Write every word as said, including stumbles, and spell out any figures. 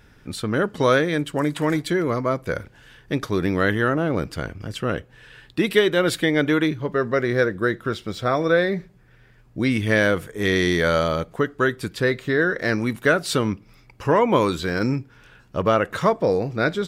And some airplay in twenty twenty-two. How about that? Including right here on Island Time. That's right. D K, Dennis King on duty. Hope everybody had a great Christmas holiday. We have a uh, quick break to take here, and we've got some promos in about a couple, not just